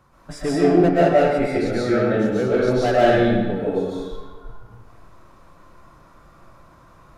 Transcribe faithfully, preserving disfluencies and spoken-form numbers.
Segunda participación en Juegos Paralímpicos.